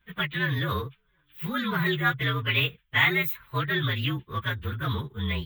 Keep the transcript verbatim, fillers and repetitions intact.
పట్టణంలో ఫూల్ మహల్ గా పిలువబడే ప్యాలెస్ హోటల్ మరియు ఒక దుర్గము ఉన్నాయి.